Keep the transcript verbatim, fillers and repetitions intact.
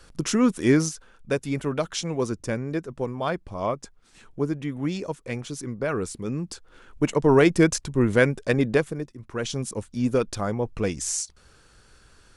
The truth is that the introduction was attended upon my part with a degree of anxious embarrassment, which operated to prevent any definite impressions of either time or place.